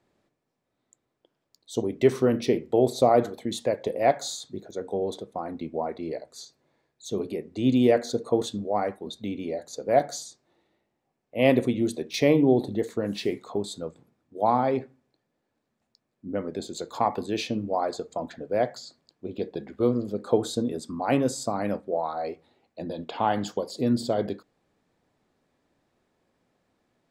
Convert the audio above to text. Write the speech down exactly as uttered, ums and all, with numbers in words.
So we differentiate both sides with respect to x because our goal is to find dy dx. So we get d dx of cosine y equals d dx of x. And if we use the chain rule to differentiate cosine of y, remember this is a composition, y is a function of x, we get the derivative of the cosine is minus sine of y and then times what's inside the